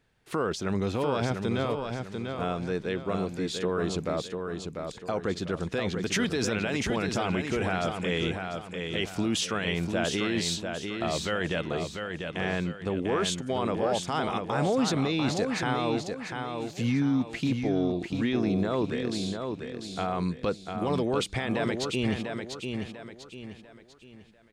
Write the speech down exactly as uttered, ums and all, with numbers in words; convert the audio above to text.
first, and everyone goes, "Oh, I have to know. I have to know." Um, they they run with these stories about stories about outbreaks of different things. But the truth is that at any point in time, we could have a a flu strain that is uh, very deadly. And the worst one of all time. I'm always amazed at how few people really know this. Um, but one of the worst pandemics in